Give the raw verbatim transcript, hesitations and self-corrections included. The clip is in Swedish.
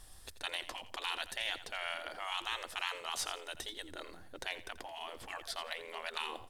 Den i popularitet, hur, hur har den förändrats under tiden? Jag tänkte på folk som ringer och vill ha